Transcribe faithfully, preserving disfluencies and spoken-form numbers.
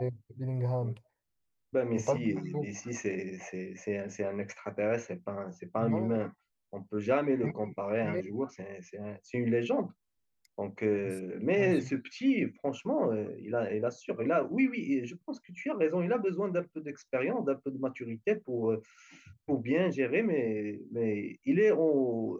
Bellingham. Ben, Il n'y a pas Messi, de Messi c'est c'est- c'est un, c'est un extraterrestre, c'est pas un, c'est pas un Ouais, humain. On peut jamais le comparer à un mais joueur, c'est c'est un- c'est une légende. Donc, euh, bien mais sûr. ce petit, franchement, euh, il a, il assure. Il a, oui, oui, et je pense que tu as raison. Il a besoin d'un peu d'expérience, d'un peu de maturité pour, euh, pour bien gérer, mais, mais il est au,